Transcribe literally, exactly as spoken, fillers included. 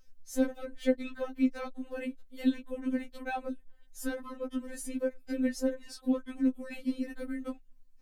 Server shuttle காக்கை தாக்கும் வரை எல்லை கோடுகளை தொடாமல் சர்வர் மற்றும் ரிசீவர் தங்கள் சர்வீஸ் கோர்ட்டுகளுக்குள்ளேயே இருக்க வேண்டும்.